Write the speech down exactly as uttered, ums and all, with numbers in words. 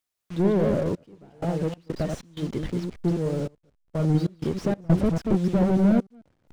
de euh, ok, bah là, je sais pas si j'ai des prises pour, euh, pour la musique et tout ça, mais en fait, évidemment,